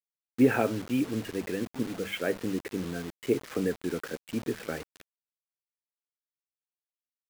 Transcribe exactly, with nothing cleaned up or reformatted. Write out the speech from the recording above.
Wir haben die unsere Grenzen überschreitende Kriminalität von der Bürokratie befreit.